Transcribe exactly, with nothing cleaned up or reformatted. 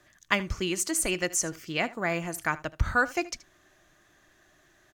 I'm pleased to say that Sophia Gray has got the perfect